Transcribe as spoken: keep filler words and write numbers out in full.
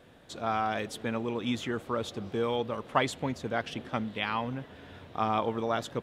Uh, it's been a little easier for us to build. Our price points have actually come down uh, over the last couple